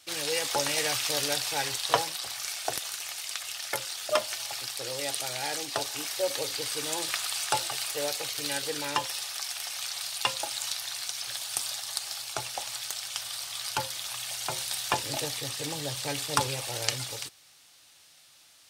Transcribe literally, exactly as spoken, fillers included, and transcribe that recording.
Y me voy a poner a hacer la salsa. Esto lo voy a apagar un poquito porque si no se va a cocinar de más. Mientras que hacemos la salsa lo voy a apagar un poquito.